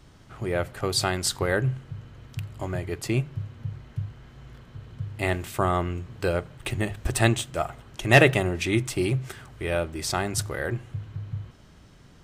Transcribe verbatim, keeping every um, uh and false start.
we have cosine squared omega t. And from the kine potential, uh, kinetic energy, T, we have the sine squared